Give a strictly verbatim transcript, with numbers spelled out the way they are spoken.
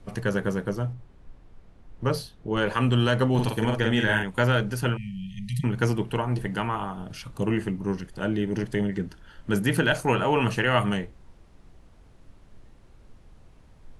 عملت كذا كذا كذا. بس والحمد لله جابوا تقييمات جميله يعني، وكذا اديتها ل- اديتهم لكذا دكتور عندي في الجامعه، شكروا لي في البروجكت، قال لي بروجكت جميل جدا. بس دي في الاخر والاول مشاريع وهميه.